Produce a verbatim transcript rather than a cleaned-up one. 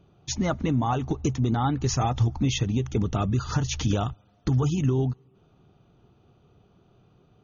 उसने अपने माल को इत्मीनान के साथ हुक्म शरीयत के मुताबिक खर्च किया तो वही लोग